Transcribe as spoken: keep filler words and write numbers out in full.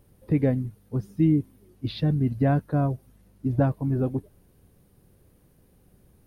by'agateganyo O S I R ishami rya kawa izakomeza gutanga